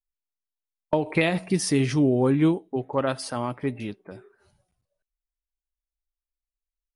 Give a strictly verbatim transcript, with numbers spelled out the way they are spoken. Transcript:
Qualquer que seja o olho, o coração acredita.